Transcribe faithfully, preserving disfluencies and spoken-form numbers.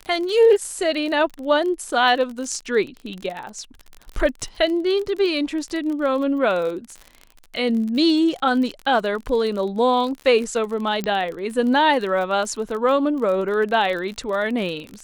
"And you sitting up one side of the street," he gasped, "pretending to be interested in Roman roads, and me on the other pulling a long face over my diaries, and neither of us with a Roman road or a diary to our names.